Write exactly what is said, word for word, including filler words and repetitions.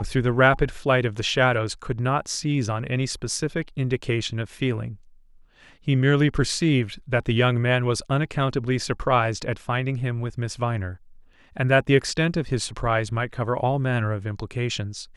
through the rapid flight of the shadows, could not seize on any specific indication of feeling. He merely perceived that the young man was unaccountably surprised at finding him with Miss Viner, and that the extent of his surprise might cover all manner of implications.